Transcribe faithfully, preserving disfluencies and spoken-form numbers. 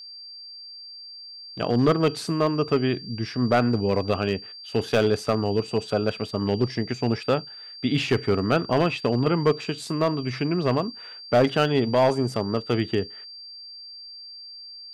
Ya onların açısından da tabii düşün, ben de bu arada hani sosyalleşsem ne olur, sosyalleşmesem ne olur? Çünkü sonuçta bir iş yapıyorum ben. Ama işte onların bakış açısından da düşündüğüm zaman belki hani bazı insanlar tabii ki